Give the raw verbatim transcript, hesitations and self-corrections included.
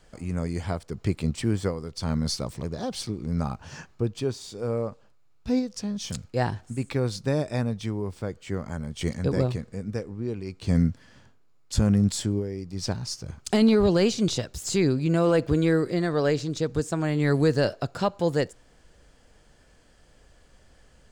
you know, you have to pick and choose all the time and stuff like that. Absolutely not. But just uh, pay attention. Yeah. Because their energy will affect your energy, and it that will. can and that really can turn into a disaster. And your relationships too. You know, like when you're in a relationship with someone and you're with a, a couple that